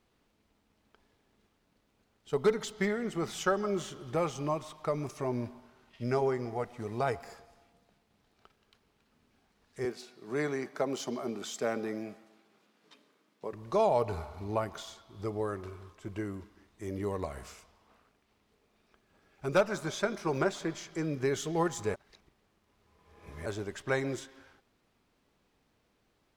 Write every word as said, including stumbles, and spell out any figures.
So good experience with sermons does not come from knowing what you like. It really comes from understanding what God likes the Word to do in your life. And that is the central message in this Lord's Day, as it explains